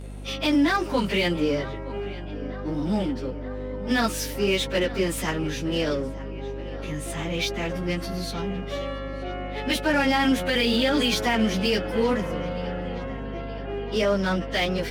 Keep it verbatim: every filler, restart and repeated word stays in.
é não compreender. O mundo não se fez para pensarmos nele. Pensar é estar doente dos olhos, mas para olharmos para ele e estarmos de acordo. Eu não tenho